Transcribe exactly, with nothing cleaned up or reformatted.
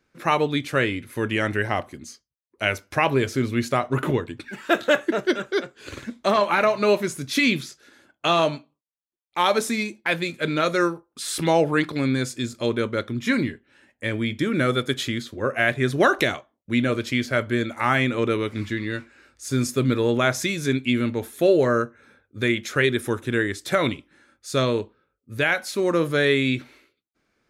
probably trade for DeAndre Hopkins as probably as soon as we stop recording. um, I don't know if it's the Chiefs. Um, obviously, I think another small wrinkle in this is Odell Beckham Junior And we do know that the Chiefs were at his workout. We know the Chiefs have been eyeing Odell Beckham Junior since the middle of last season, even before they traded for Kadarius Toney. So that's sort of a